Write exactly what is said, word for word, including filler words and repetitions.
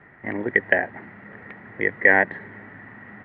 And look at that. We have got